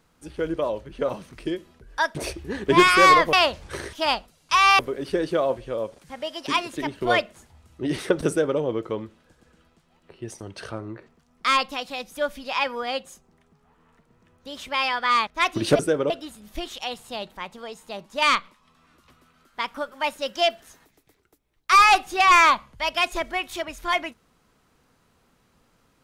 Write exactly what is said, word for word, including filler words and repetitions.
Ich höre lieber auf, ich höre auf, okay? Okay. Ich ah, okay. Okay. Äh. Ich höre ich hör auf, ich höre auf. Da bin ich alles kaputt. Ich hab das selber nochmal bekommen. Hier ist noch ein Trank. Alter, ich hab so viele Emeralds. Die schwer, Mann. Warte, ich, ich hab selber noch diesen Fisch essen. Warte, wo ist der? Ja. Mal gucken, was der gibt. Alter! Mein ganzer Bildschirm ist voll mit